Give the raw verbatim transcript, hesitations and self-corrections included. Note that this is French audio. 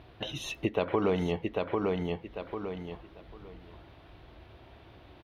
Alice est à Bologne, est à Bologne, est à Bologne, est à Bologne.